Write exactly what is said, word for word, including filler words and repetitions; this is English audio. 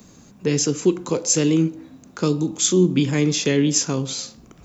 There IS A Food Court Selling Kalguksu behind Sherry's House